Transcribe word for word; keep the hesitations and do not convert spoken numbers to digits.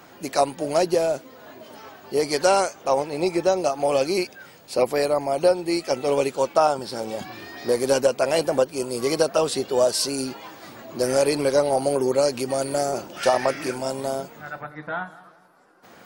di kampung aja. Ya kita tahun ini kita nggak mau lagi Safari Ramadan di kantor wali kota misalnya. Biar kita datangnya tempat ini. Jadi kita tahu situasi, dengerin mereka ngomong lurah gimana, camat gimana. Harapan kita